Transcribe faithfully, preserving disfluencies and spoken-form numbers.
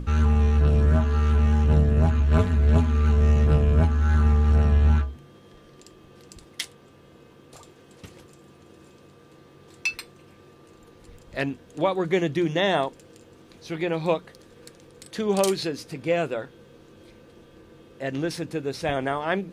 And what we're going to do now is we're going to hook two hoses together and listen to the sound. Now, I'm